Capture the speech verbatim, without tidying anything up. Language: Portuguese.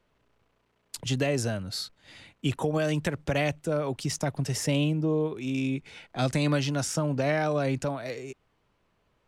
de dez anos. E como ela interpreta o que está acontecendo, e ela tem a imaginação dela, então... É,